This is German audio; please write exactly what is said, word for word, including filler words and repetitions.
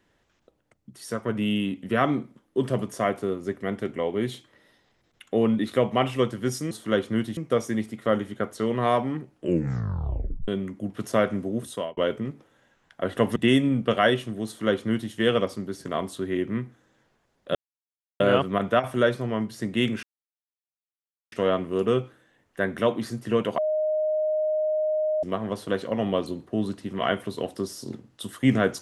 Ich sag mal, die, wir haben unterbezahlte Segmente, glaube ich. Und ich glaube, manche Leute wissen es vielleicht nötig, dass sie nicht die Qualifikation haben, um in einem gut bezahlten Beruf zu arbeiten. Aber ich glaube, in den Bereichen, wo es vielleicht nötig wäre, das ein bisschen anzuheben, äh, Ja. wenn man da vielleicht noch mal ein bisschen gegensteuern würde, dann glaube ich, sind die Leute auch machen, was vielleicht auch noch mal so einen positiven Einfluss auf das Zufriedenheitsgefühl